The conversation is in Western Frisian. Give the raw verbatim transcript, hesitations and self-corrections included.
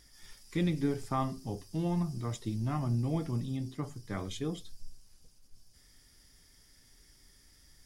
Kin ik derfan op oan datst dy namme noait oan ien trochfertelle silst?